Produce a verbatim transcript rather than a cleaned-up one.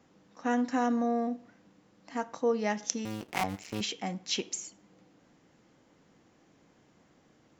Guacamole Takoyaki and Fish and Chips